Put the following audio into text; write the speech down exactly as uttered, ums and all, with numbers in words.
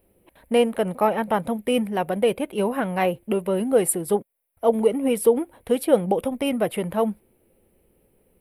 nên cần coi an toàn thông tin là vấn đề thiết yếu hàng ngày đối với người sử dụng. Ông Nguyễn Huy Dũng, Thứ trưởng Bộ Thông tin và Truyền thông